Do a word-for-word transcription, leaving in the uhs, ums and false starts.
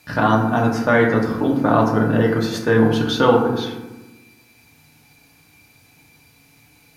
gaan aan het feit dat grondwater een ecosysteem op zichzelf is.